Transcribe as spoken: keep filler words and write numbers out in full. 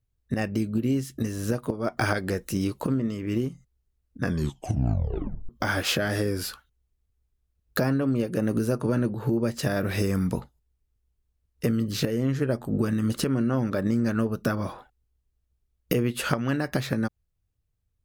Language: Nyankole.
na digurizi niziza kuba ahagati y'ikumi n'ibiri na ikumi aha shaaha ezo. Kandi omuyaga niguza kuba niguhuuba kyaruhembo. Emigisha y'enjura kugwa ni mikye munonga ninga n'obutabaho. Ebicu hamwe n'akashana